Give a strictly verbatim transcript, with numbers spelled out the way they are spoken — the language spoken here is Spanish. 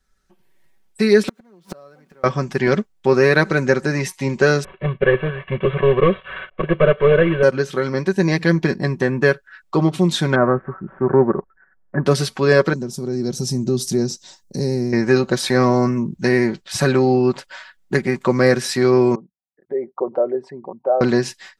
Sí, es lo que me gustaba de mi trabajo anterior, poder aprender de distintas empresas, distintos rubros, porque para poder ayudarles realmente tenía que empe- entender cómo funcionaba su, su rubro. Entonces pude aprender sobre diversas industrias, eh, de educación, de salud, de que- comercio, de contables e incontables.